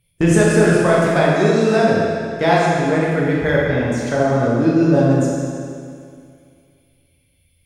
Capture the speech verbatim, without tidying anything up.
This episode is brought to you by Lululemon. Guys, if you're ready for a new pair of pants, try on the Lululemon's